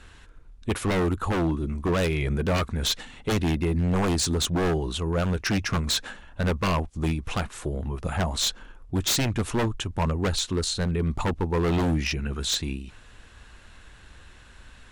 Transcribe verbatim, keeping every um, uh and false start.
It flowed cold and grey in the darkness, eddied in noiseless walls around the tree trunks and about the platform of the house, which seemed to float upon a restless and impalpable illusion of a sea.